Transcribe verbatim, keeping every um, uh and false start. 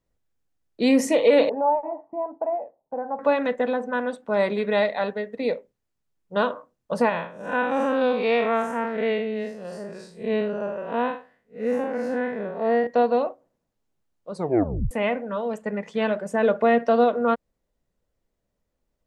Y sí, eh, lo es siempre, pero no puede meter las manos por el libre albedrío, ¿no? O sea, todo, o sea, ser, ¿no? O esta energía, lo que sea, lo puede todo, no